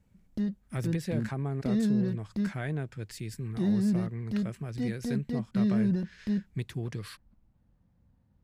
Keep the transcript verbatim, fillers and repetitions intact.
Also bisher kann man dazu noch keine präzisen Aussagen treffen. Also wir sind noch dabei methodisch.